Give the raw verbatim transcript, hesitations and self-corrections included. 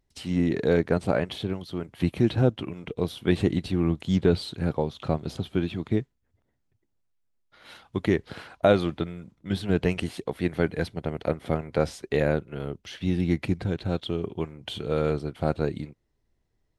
die äh, ganze Einstellung so entwickelt hat und aus welcher Ideologie das herauskam. Ist das für dich okay? Okay, also dann müssen wir, denke ich, auf jeden Fall erstmal damit anfangen, dass er eine schwierige Kindheit hatte und äh, sein Vater ihn